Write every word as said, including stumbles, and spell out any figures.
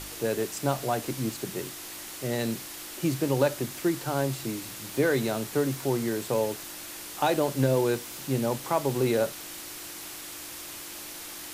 that it's not like it used to be. And he's been elected three times. He's very young, thirty-four years old. I don't know if, you know, probably a